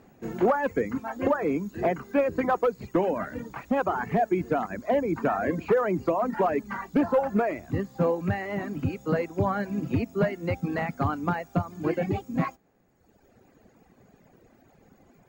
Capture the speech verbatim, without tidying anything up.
laughing, playing, and dancing up a storm. Have a happy time anytime sharing songs like This Old Man. This old man, he played one. He played knick-knack on my thumb with a knick-knack.